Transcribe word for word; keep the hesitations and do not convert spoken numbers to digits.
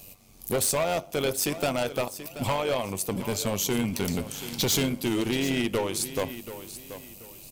Jos sä ajattelet sitä näitä hajaannusta, miten se on syntynyt, se syntyy riidoista,